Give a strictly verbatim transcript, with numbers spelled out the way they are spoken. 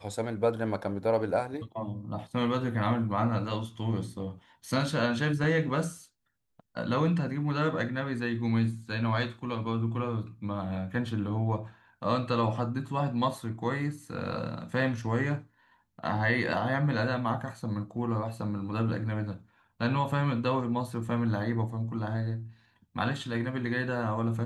حسام البدري لما كان بيدرب الاهلي. اه لا، حسام البدري كان عامل معانا اداء اسطوري الصراحه. بس انا شا- أنا شايف زيك. بس لو انت هتجيب مدرب اجنبي زي جوميز، زي نوعيه كولر، برضه كولر ما كانش اللي هو. اه انت لو حددت واحد مصري كويس آه، فاهم شويه، هي... هيعمل اداء معاك احسن من كولر، احسن من المدرب الاجنبي ده، لان هو فاهم الدوري المصري وفاهم اللعيبه وفاهم كل حاجه. معلش الاجنبي اللي جاي ده ولا فاهم